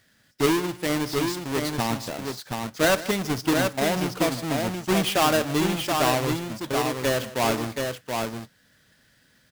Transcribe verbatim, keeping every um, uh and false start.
Daily Fantasy Sports Contest. DraftKings is giving all new customers a free shot at millions of dollars in total cash prizes.